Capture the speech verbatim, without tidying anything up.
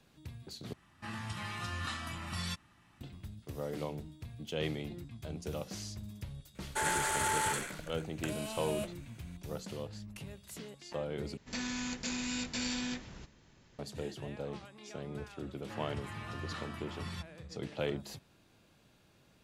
This is for very long. Jamie entered us. I don't think he even told the rest of us. So it was a MySpace one day saying we're through to the final of this competition. So we played